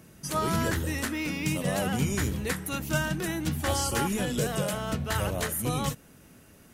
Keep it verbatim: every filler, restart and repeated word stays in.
صادمين نقطفه من فرحنا بعد الصبر.